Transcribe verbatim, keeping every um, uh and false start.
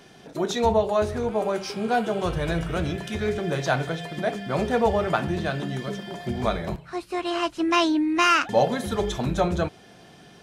오징어버거와 새우버거의 중간 정도 되는 그런 인기를 좀 내지 않을까 싶은데 명태버거를 만들지 않는 이유가 조금 궁금하네요. 헛소리 하지마 임마. 먹을수록 점점점